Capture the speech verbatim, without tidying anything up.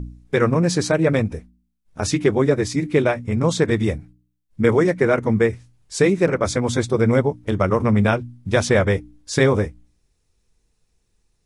Pero no necesariamente. Así que voy a decir que la E no se ve bien. Me voy a quedar con B, C y D. Repasemos esto de nuevo, el valor nominal, ya sea B, C o D.